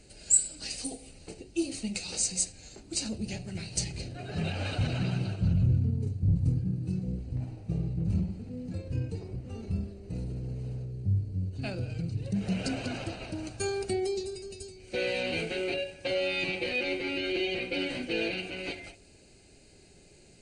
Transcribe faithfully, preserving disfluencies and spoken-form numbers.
I thought the evening classes would help me get romantic. Hello.